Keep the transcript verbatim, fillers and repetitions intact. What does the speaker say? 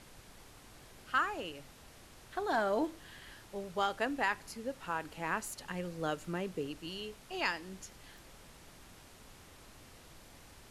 Hi. Hello. Welcome back to the podcast. I love my baby. And